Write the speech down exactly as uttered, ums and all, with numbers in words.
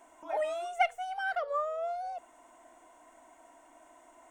อุ้ยเซ็กซี่มากอะมึง